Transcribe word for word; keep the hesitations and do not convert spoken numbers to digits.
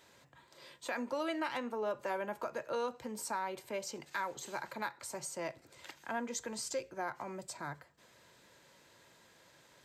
So I'm gluing that envelope there, and I've got the open side facing out so that I can access it. And I'm just going to stick that on my tag.